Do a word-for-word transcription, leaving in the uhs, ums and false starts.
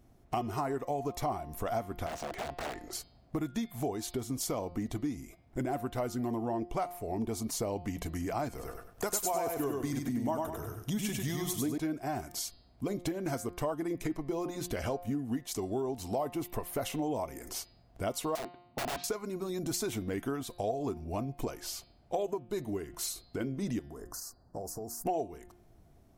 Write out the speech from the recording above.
I'm hired all the time for advertising campaigns. But a deep voice doesn't sell B two B. And advertising on the wrong platform doesn't sell B two B either. That's, That's why if you're a B two B marketer, you should use LinkedIn ads. LinkedIn has the targeting capabilities to help you reach the world's largest professional audience. That's right. seventy million decision makers all in one place. All the big wigs, then medium wigs, also small wigs.